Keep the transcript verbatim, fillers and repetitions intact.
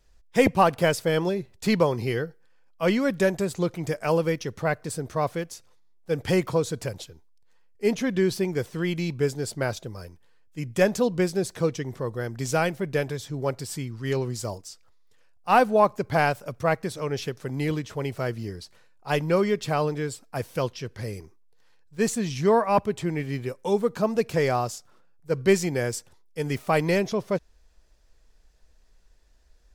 Hey podcast family, T-Bone here. Are you a dentist looking to elevate your practice and profits? Then pay close attention. Introducing the three D Business Mastermind, the dental business coaching program designed for dentists who want to see real results. I've walked the path of practice ownership for nearly twenty-five years. I know your challenges. I felt your pain. This is your opportunity to overcome the chaos, the busyness, and the financial frustration